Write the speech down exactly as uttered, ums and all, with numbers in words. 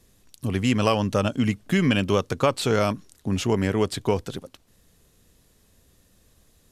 Oli viime lauantaina yli kymmenen tuhatta katsojaa, kun Suomi ja Ruotsi kohtasivat.